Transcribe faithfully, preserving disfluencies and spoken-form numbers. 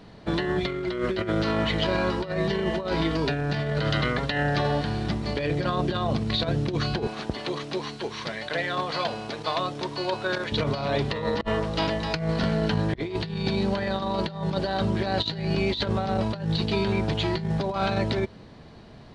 Si je voyais le royaume, belle grande blonde qui sonne pouf-pouf, pouf-pouf-pouf, un crayon jaune, me demande pourquoi que je travaille pas. J'ai dit, voyons donc madame, j'ai essayé, ça m'a fatigué, puis tu peux voir que